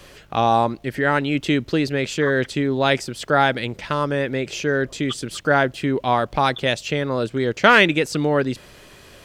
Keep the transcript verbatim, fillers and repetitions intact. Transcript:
Um, if you're on YouTube, please make sure to like, subscribe, and comment. Make sure to subscribe to our podcast channel as we are trying to get some more of these